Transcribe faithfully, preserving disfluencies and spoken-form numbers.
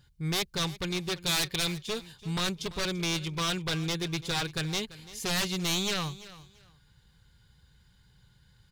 में कंपनी दे कार्यक्रम च मंच पर मेजबान बनने दे विचार कन्नै सैह्ज नेईं आं।